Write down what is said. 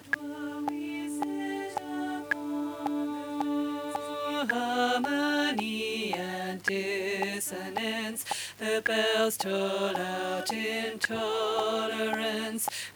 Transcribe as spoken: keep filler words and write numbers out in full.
Harmony and dissonance, the bells toll out intolerance.